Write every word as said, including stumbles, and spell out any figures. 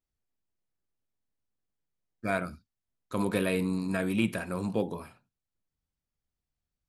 Claro, como que la inhabilitas, ¿no? Un poco.